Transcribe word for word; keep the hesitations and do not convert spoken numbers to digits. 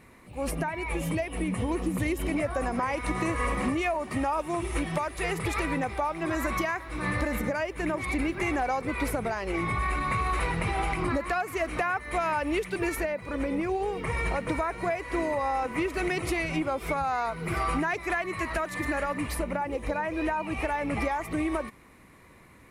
Останете слепи и глухи за исканията на майките, ние отново и по-често ще ви напомняме за тях през сградите на общините и Народното събрание. На този етап а, нищо не се е променило. А, това, което а, виждаме, че и в най-крайните точки в Народното събрание, крайно ляво и крайно дясно, има